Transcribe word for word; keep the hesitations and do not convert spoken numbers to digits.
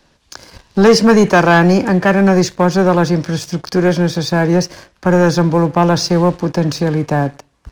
L'eix mediterrani encara no disposa de les infraestructures necessàries per a desenvolupar la seua potencialitat.